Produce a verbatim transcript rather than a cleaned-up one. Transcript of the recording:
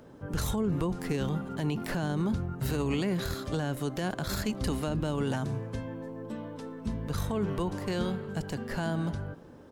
בכל בוקר אני קם והולך לעבודה הכי טובה בעולם. בכל בוקר אתה קם